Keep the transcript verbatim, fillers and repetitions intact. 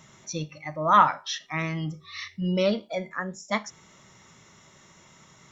at large and made an unsexy